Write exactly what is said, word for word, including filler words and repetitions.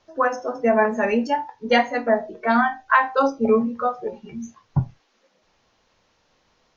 puestos de avanzadilla ya se practicaban actos quirúrgicos de urgencia.